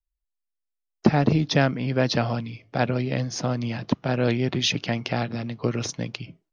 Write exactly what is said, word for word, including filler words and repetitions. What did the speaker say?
طرحی جمعی و جهانی برای انسانیت، برای ریشه‌کن کردن گرسنگی